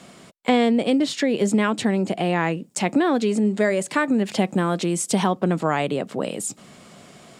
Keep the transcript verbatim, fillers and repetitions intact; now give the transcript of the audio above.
And the industry is now turning to A I technologies and various cognitive technologies to help in a variety of ways.